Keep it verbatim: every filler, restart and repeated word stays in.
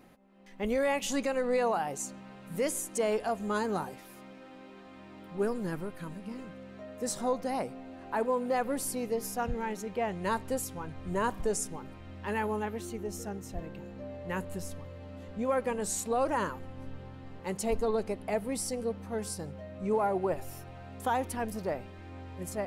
And you're actually going to realize this day of my life will never come again. This whole day. I will never see this sunrise again. Not this one, not this one. And I will never see this sunset again. Not this one. You are going to slow down and take a look at every single person you are with five times a day and say,